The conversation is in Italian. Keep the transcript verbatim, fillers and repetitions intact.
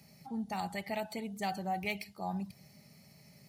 La puntata è caratterizzata da gag comiche